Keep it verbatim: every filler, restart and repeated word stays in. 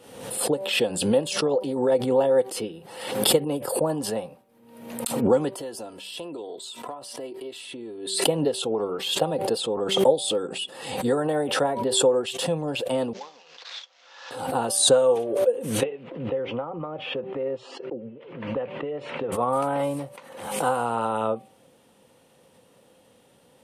afflictions, menstrual irregularity, kidney cleansing, rheumatism, shingles, prostate issues, skin disorders, stomach disorders, ulcers, urinary tract disorders, tumors, and wounds. Uh, so th there's not much that this that this divine uh,